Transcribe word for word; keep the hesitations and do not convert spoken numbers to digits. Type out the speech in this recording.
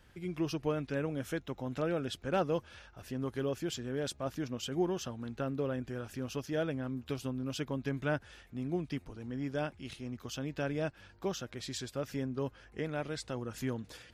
y que incluso pueden tener un efecto contrario al esperado, haciendo que el ocio se lleve a espacios no seguros, aumentando la integración social en ámbitos donde no se contempla ningún tipo de medida higiénico-sanitaria, cosa que sí se está haciendo en la restauración.